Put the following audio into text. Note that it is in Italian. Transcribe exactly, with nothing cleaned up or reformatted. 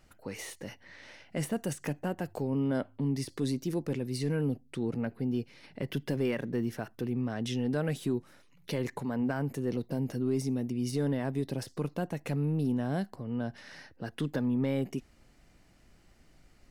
queste. È stata scattata con un dispositivo per la visione notturna, quindi è tutta verde di fatto l'immagine. Donahue, che è il comandante dell'ottantaduesima divisione aviotrasportata, cammina con la tuta mimetica